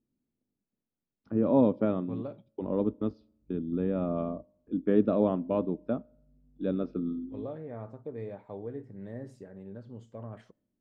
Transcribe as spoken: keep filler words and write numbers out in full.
هي اه فعلا ولا؟ تكون قربت ناس في اللي هي البعيدة أوي عن بعض وبتاع، اللي هي الناس ال... والله اعتقد هي حولت الناس، يعني الناس مصطنعه